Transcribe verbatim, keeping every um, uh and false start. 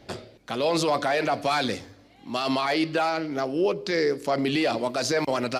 Kalonzo akaenda pale, Mama Aida na wote familia wakasema wanataka